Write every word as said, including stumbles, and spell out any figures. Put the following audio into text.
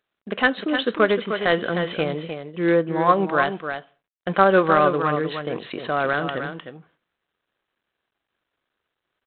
The counselor supported his head on his hand, drew a long breath, and thought over all the wondrous things he saw around him.